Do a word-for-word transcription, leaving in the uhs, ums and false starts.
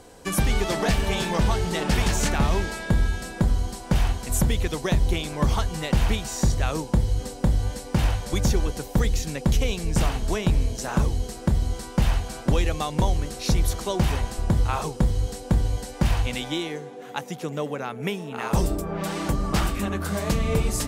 Then speak of the rap game, we're hunting that beast out. And speak of the rap game, we're hunting that beast out. We chill with the freaks and the kings on wings out. Wait a my moment, sheep's clothing out. In a year, I think you'll know what I mean out. I'm kinda crazy.